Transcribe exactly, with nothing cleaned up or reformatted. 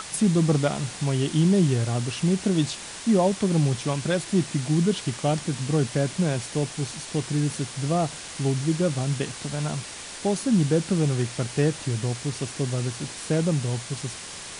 Svi dobar dan, moje ime je Radoš Mitrović i u Autogramu ću vam predstaviti gudački kvartet broj petnaest opus sto trideset dva Ludviga van Beethovena. Poslednji Beethovenovi kvarteti od opusa sto dvadeset sedam do opusa